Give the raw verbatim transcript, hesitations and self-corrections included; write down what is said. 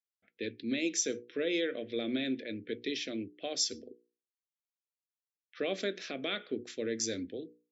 that makes a prayer of lament and petition possible. Prophet Habakkuk, for example,